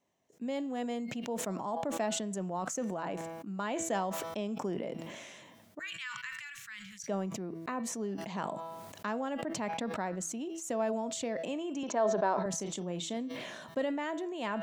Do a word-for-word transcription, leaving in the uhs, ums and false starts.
Men, women, people from all professions and walks of life, myself included. Right now, I've got a friend who's going through absolute hell. I want to protect her privacy, so I won't share any details about her situation, but imagine the absolute